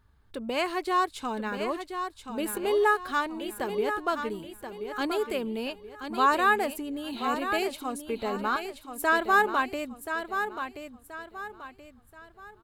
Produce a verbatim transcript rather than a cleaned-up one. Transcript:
બે હજાર છના રોજ બિસ્મિલ્લા ખાનની તબિયત બગડી અને તેમને વારાણસીની હેરિટેજ હોસ્પિટલમાં સારવાર માટે સારવાર માટે સારવાર માટે સારવાર